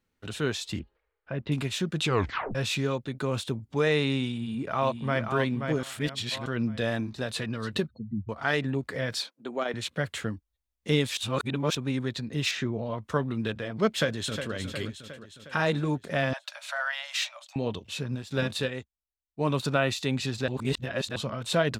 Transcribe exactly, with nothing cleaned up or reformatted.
the first team. I think I should put your S E O because the way out my brain works, which is different than, let's say, neurotypical people. I look at the wider spectrum. If so, there must be with an issue or a problem that their website is not ranking, I look at a variation of models. And let's say, one of the nice things is that it's also outside